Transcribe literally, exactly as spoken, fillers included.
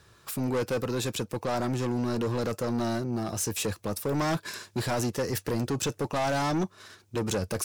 fungujete, protože předpokládám, že Luno je dohledatelné na asi všech platformách. Vycházíte i v printu, předpokládám. Dobře, tak